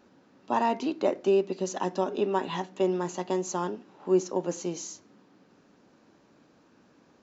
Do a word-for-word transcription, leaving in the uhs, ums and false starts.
but I did that day because I thought it might have been my second son, who is overseas.